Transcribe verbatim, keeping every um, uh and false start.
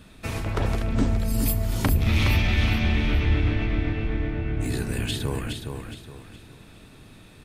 These are their stories.